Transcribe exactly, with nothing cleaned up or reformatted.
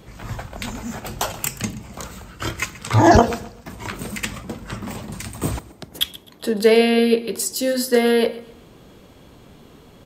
Today it's Tuesday